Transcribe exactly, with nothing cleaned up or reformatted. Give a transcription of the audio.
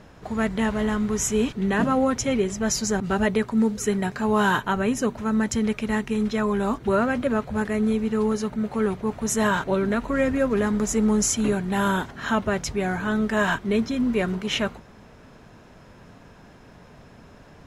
Kubadde abalambuzi n'aba wooteri ezibasuza babadde ku Mubze Nakawa abayizi okuva mu matendekero ag'enjawulo bwe babadde bakubaganya ebirowoozo ku mukolo ogw'okuza olunaku lw'ebyobulambuzi mu nsi yonna. Herbert Byarhanga ne Jean Byamugisha